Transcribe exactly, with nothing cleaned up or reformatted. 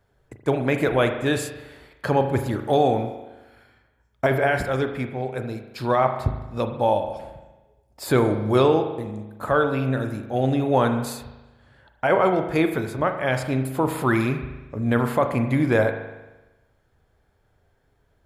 Don't make it like this. Come up with your own. I've asked other people and they dropped the ball. So Will and Carlene are the only ones. I, I will pay for this. I'm not asking for free. I would never fucking do that.